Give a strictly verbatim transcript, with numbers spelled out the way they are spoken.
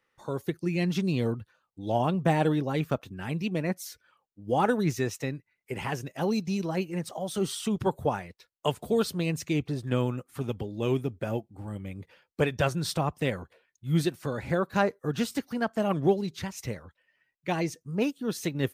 perfectly engineered, long battery life, up to ninety minutes, water resistant. It has an L E D light, and it's also super quiet. Of course, Manscaped is known for the below-the-belt grooming, but it doesn't stop there. Use it for a haircut or just to clean up that unruly chest hair. Guys, make your significant